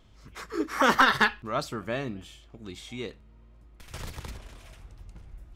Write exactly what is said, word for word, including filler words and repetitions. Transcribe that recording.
Bro, that's revenge. Holy shit.